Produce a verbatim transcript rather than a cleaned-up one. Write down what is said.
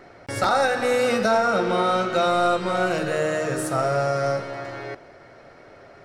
सा नि ध म ग म रे सा।